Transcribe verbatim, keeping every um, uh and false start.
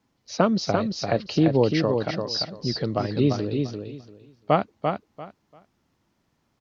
Some sites have keyboard shortcuts you can bind easily, but, but, but,